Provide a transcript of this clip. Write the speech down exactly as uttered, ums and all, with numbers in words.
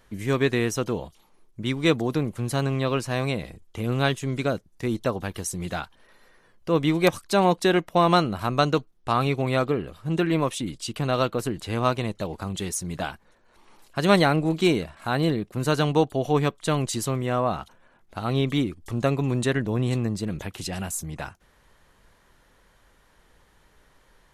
위협에 대해서도 미국의 모든 군사 능력을 사용해 대응할 준비가 돼 있다고 밝혔습니다. 또 미국의 확장 억제를 포함한 한반도 방위 공약을 흔들림 없이 지켜나갈 것을 재확인했다고 강조했습니다. 하지만 양국이 한일 군사정보보호협정 지소미아와 방위비 분담금 문제를 논의했는지는 밝히지 않았습니다.